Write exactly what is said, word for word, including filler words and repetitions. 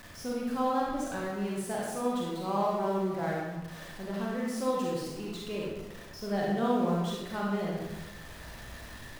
So he called up his army and set soldiers all around the garden, and a hundred soldiers to each gate, so that no one should come in.